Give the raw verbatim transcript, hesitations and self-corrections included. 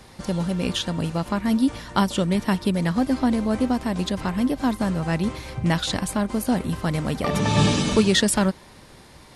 مهم اجتماعی و فرهنگی از جمله تحکیم نهاد خانواده و ترویج فرهنگ فرزندآوری نقش اثرگذار ایفا نماید. پویش سر